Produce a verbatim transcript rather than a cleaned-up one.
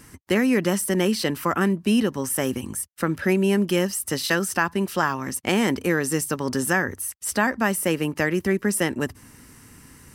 They're your destination for unbeatable savings, from premium gifts to show-stopping flowers and irresistible desserts. Start by saving thirty-three percent with